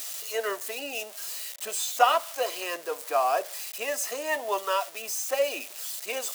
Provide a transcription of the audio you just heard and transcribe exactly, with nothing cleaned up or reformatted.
intervene to stop the hand of God, his hand will not be saved. His